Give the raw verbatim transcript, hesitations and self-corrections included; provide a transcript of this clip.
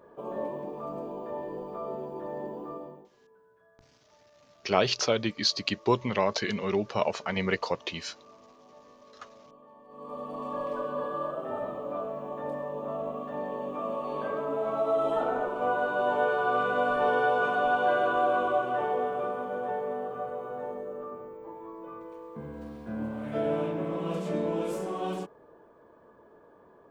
Gleichzeitig ist die Geburtenrate in Europa auf einem Rekordtief.